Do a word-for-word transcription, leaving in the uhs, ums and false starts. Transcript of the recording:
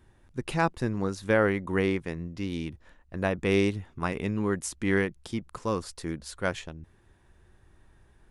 The captain was very grave indeed, and I bade my inward spirit keep close to discretion.